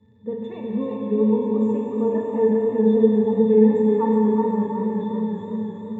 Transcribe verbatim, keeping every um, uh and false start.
The track group will also seek further clarification of various task and obligations.